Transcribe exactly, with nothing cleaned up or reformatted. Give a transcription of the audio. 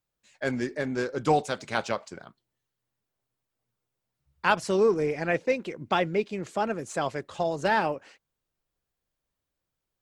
and the and the adults have to catch up to them. Absolutely. And I think by making fun of itself, it calls out